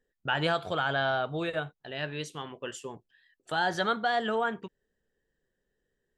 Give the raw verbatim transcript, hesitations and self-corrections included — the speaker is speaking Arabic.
بعديها ادخل على ابويا الاقيها بيسمع ام كلثوم. فزمان بقى اللي هو انتوا